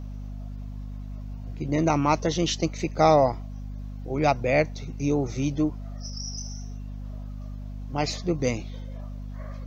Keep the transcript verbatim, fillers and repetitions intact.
Aqui dentro da mata a gente tem que ficar, ó, olho aberto e ouvido, mas tudo bem.